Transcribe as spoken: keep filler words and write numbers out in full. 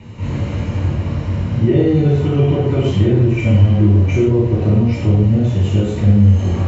Я ей расскажу только в следующем году. Чего? Потому что у меня сейчас каникулы.